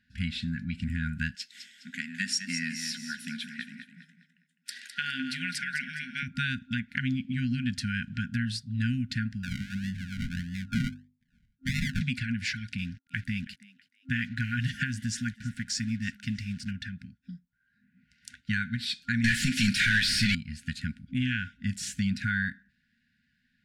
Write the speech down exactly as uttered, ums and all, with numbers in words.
patient that we can have that, okay, this is where things are heading. Um, do you want to talk about that? Like, I mean, you alluded to it, but there's no template. It would be kind of shocking, I think, that God has this like perfect city that contains no temple. Yeah, which, I mean, I think the entire city is the temple. Yeah. It's the entire,